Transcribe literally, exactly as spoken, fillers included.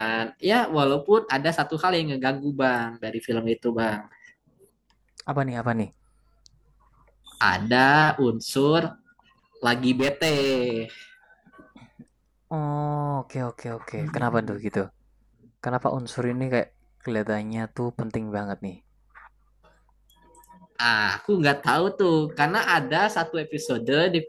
ya walaupun ada satu hal yang ngeganggu Bang dari film itu Bang. Apa nih, apa nih? Ada unsur lagi bete. Oh, oke oke oke. Kenapa tuh gitu? Kenapa unsur ini kayak kelihatannya tuh penting banget nih? Ah, aku nggak tahu tuh, karena ada satu episode di